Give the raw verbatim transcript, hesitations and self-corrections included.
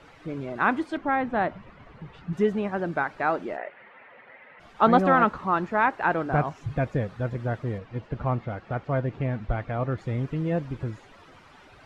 opinion. I'm just surprised that Disney hasn't backed out yet. Unless they're on a contract, I don't know. That's, that's it. That's exactly it. It's the contract. That's why they can't back out or say anything yet, because